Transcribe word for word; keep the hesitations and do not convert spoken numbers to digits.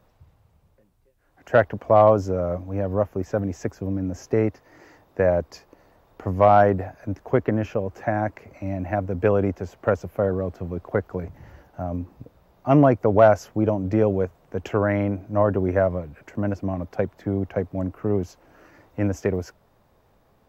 Tractor plows, uh, we have roughly seventy-six of them in the state that provide a quick initial attack and have the ability to suppress a fire relatively quickly. Um, unlike the West, we don't deal with the terrain, nor do we have a, a tremendous amount of type two, type one crews in the state of